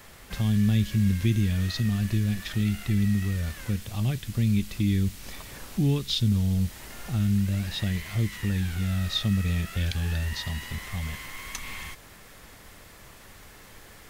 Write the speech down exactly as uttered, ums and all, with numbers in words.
time making the videos than I do actually doing the work, but I like to bring it to you, warts and all, and uh, say hopefully uh, somebody out there will learn something from it.